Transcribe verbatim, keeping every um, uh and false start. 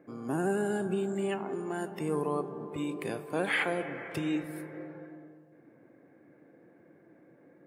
ما بنعمة ربك فحدث.